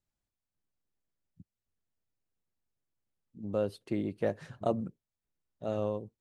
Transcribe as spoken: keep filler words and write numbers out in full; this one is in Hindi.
बस ठीक है। अब